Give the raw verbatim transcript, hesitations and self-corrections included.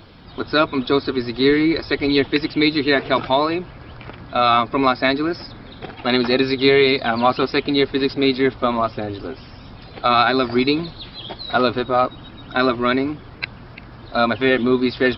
What's up? I'm Joseph Izaguirre, a second year physics major here at Cal Poly. Uh, from Los Angeles. My name is Ed Izaguirre. I'm also a second year physics major from Los Angeles. Uh, I love reading. I love hip hop. I love running. Uh, my favorite movie is Fresh